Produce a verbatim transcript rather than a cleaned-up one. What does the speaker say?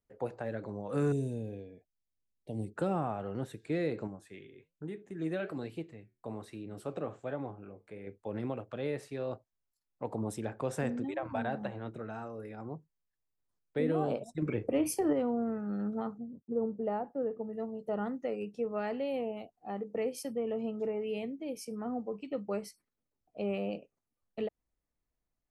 respuesta era como, "Eh, está muy caro, no sé qué", como si, li- literal como dijiste, como si nosotros fuéramos los que ponemos los precios, o como si las cosas estuvieran baratas No, en otro lado, digamos. no, Pero es el siempre, precio de un, de un plato de comida en un restaurante que equivale al precio de los ingredientes y más un poquito, pues. eh,